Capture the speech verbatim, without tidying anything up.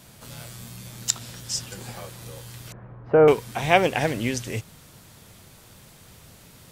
So I haven't I haven't used it.